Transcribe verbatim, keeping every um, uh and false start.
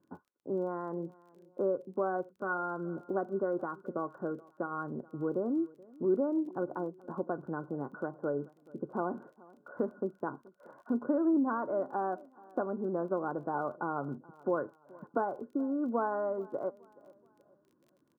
and it was from legendary basketball coach John Wooden. Wooden? I, was, I hope I'm pronouncing that correctly. You can tell I'm clearly shocked. I'm clearly not a, a, someone who knows a lot about um, sports, but he was... A,